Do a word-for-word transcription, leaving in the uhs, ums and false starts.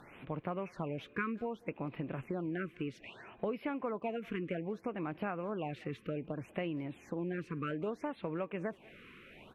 portados a los campos de concentración nazis. Hoy se han colocado frente al busto de Machado las Stolpersteines, unas baldosas o bloques de